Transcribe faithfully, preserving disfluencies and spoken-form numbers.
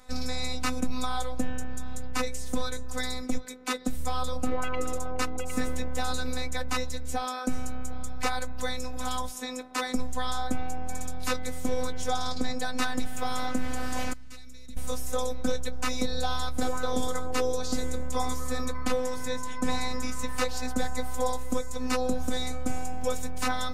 Man, you the model. Pics for the gram, you could get the follow. Since the dollar man got digitized, got a brand new house and a brand new ride. Took it for a drive, man, down ninety-five. It feels so good to be alive. After all the bullshit, the bumps and the bruises. Man, these infections back and forth with the moving. Was the time